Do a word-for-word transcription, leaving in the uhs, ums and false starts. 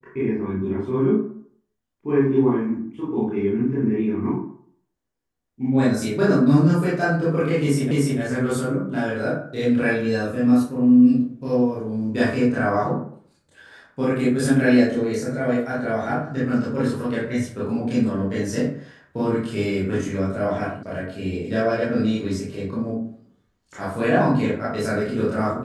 que es aventura solo, pues igual supongo que yo lo entendería, ¿no? Bueno, sí, bueno, no, no fue tanto porque quise, quise hacerlo solo, la verdad. En realidad fue más por un, por un viaje de trabajo, porque pues en realidad yo voy a, estar traba- a trabajar, de pronto por eso fue que al principio como que no lo pensé, porque pues yo iba a trabajar para que ella vaya conmigo y se quede como afuera, aunque a pesar de que yo trabajo,